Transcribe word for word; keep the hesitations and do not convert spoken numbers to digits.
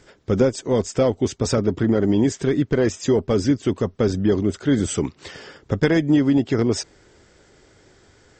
падаць у адстаўку з пасады прэм'ер-міністра і перайсці ў апазіцыю, каб пазбегнуць крызісу. Папярэднія вынікі галасавання